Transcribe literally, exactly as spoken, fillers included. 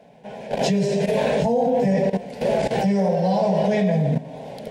just hope that there are a lot of women